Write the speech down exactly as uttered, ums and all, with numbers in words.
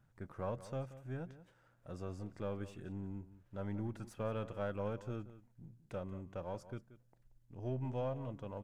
gecrowdsurft wird. Also da sind, glaube ich, in einer Minute zwei oder drei Leute dann da rausgehoben worden und dann